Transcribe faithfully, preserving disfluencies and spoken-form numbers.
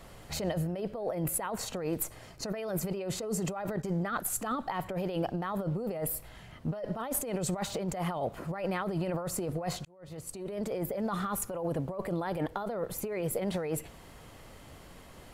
Of Maple and South Streets. Surveillance video shows the driver did not stop after hitting Malva Buvis, but bystanders rushed in to help. Right now, the University of West Georgia student is in the hospital with a broken leg and other serious injuries.